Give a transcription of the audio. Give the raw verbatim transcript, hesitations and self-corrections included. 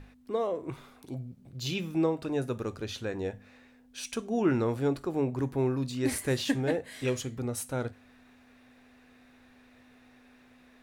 no, dziwną to nie jest dobre określenie. Szczególną, wyjątkową grupą ludzi jesteśmy. Ja już jakby na start